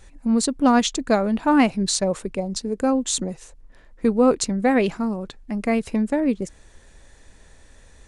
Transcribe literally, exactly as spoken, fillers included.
and was obliged to go and hire himself again to the goldsmith, who worked him very hard and gave him very little.